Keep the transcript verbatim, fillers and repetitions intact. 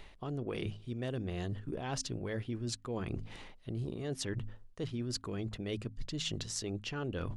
On the way, he met a man who asked him where he was going, and he answered that he was going to make a petition to sing Chando.